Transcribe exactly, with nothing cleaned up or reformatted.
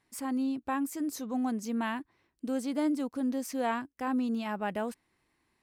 सानि बांसिन सुबुं अनजिमा, द'जिदाइन जौखोन्दोसोआ गामिनि आबादाव